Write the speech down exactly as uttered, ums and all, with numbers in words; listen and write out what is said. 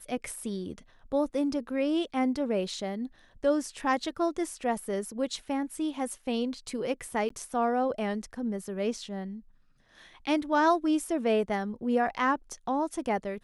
exceed, both in degree and duration, those tragical distresses which fancy has feigned to excite sorrow and commiseration. And while we survey them, we are apt altogether